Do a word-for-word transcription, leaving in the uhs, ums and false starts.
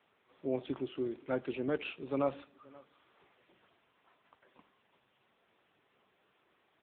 u ovom ciklusu najteži meč za nas.